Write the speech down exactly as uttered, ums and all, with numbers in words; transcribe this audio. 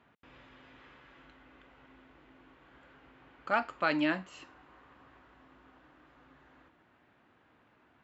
как понять